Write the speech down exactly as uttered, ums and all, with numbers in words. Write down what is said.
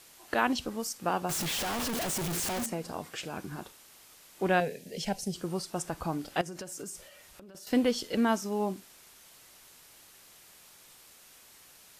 gar nicht bewusst war, was sie startet, als sie die zwei Zelte aufgeschlagen hat. Oder ich habe es nicht gewusst, was da kommt. Also das ist, und das finde ich immer so,